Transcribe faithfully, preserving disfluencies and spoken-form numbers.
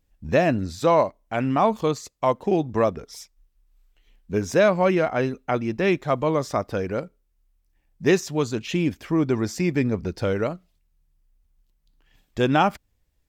then Zoh and Malchus are called brothers. This was achieved through the receiving of the Torah.